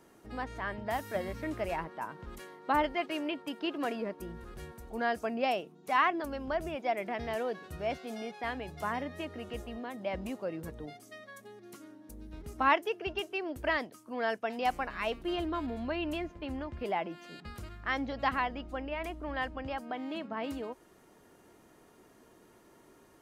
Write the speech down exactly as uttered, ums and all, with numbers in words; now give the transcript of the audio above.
માં શાનદાર પ્રદર્શન કર્યા હતા. ભારતીય ટીમની ટિકિટ મળી હતી. કુણાલ પંડ્યાએ ચાર નવેમ્બર બે હજાર અઢાર ના રોજ વેસ્ટ ઇન્ડિઝ સામે ભારતીય ક્રિકેટ ટીમમાં ડેબ્યુ કર્યું હતું. ભારતીય ક્રિકેટ ટીમ ઉપરાંત કૃણાલ પંડ્યા પણ આઈપીએલમાં મુંબઈ ઇન્ડિયન્સ ટીમનો ખેલાડી છે. આમ જોતા હાર્દિક પંડ્યા અને કૃણાલ પંડ્યા બંને ભાઈઓ